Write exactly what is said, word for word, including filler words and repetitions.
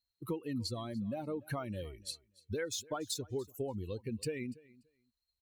enzyme nattokinase. Their spike support formula contains